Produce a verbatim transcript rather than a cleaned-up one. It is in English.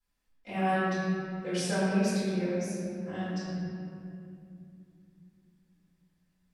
And there's so many studios, and